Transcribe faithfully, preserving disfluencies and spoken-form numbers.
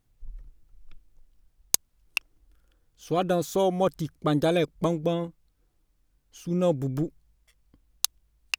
Suadang so moti kpanjalek kpang kpang suna bubu.